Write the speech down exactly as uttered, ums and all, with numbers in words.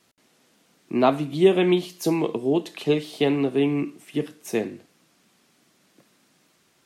Navigiere mich zum Rotkelchenring vierzehn!